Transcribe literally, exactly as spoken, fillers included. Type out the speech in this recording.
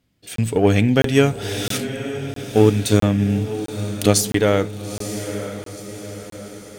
fünf Euro hängen bei dir und ähm, du hast weder